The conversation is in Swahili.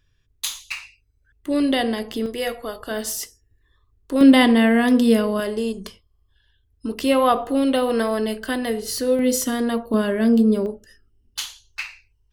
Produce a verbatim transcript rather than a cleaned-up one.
Punda anakimbia kwa kasi. Punda ana rangi ya waridi. Mkia wa punda unaonekana vizuri sana kwa rangi nyeupe.